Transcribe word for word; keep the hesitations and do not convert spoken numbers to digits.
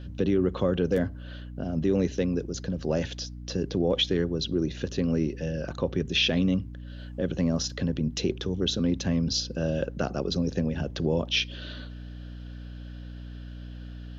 video recorder there. Um, the only thing that was kind of left to, to watch there was really fittingly uh, a copy of The Shining. Everything else had kind of been taped over so many times uh, that that was the only thing we had to watch.